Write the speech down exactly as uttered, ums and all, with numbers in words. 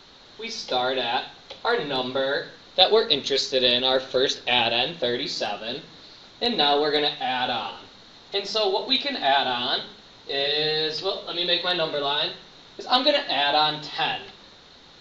we start at our number that we're interested in, our first add-n, thirty-seven, and now we're going to add on. And so what we can add on is, well, let me make my number line, is I'm going to add on ten.